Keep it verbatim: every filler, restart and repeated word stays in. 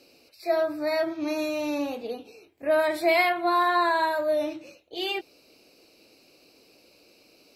Щоб ви в мирі проживали і